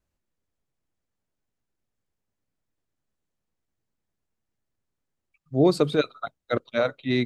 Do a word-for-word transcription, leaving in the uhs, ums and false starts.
वो सबसे ज्यादा करता है यार कि